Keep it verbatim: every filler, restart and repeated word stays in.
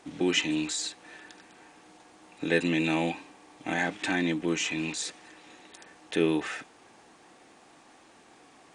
bushings, let me know. I have tiny bushings to